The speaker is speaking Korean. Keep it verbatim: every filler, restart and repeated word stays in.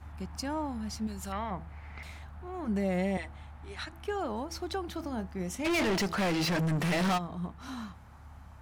겠죠? 하시면서 어, 네. 이 학교 소정초등학교의 생일을 축하해 주셨는데요.